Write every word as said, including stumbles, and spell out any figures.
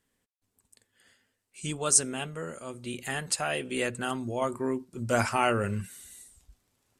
He was a member of the anti-Vietnam War group Bahiran.